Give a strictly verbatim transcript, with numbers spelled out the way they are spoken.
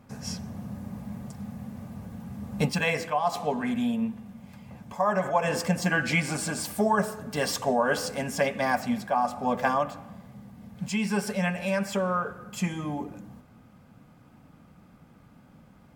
In today's gospel reading, part of what is considered Jesus' fourth discourse in Saint Matthew's gospel account, Jesus, in an answer to